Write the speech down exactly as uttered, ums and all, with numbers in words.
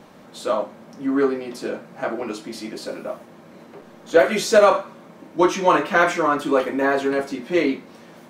So you really need to have a Windows P C to set it up. So after you set up what you want to capture onto like a N A S or an F T P,